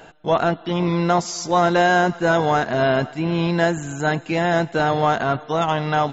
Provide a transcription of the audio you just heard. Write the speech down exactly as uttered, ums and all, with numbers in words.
وأقمنا الصلاة وآتينا الزكاة وأطعنا